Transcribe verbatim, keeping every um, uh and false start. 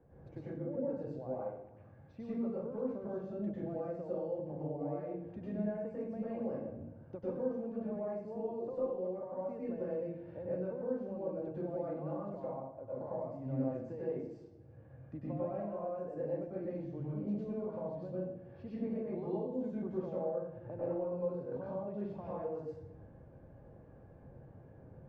To board this flight. She was the first person to fly solo from Hawaii to the United States mainland, the first woman to fly solo across the Atlantic, and the first woman to fly nonstop across the United States. Defying odds and expectations with each new accomplishment, she became a global superstar and one of the most accomplished pilots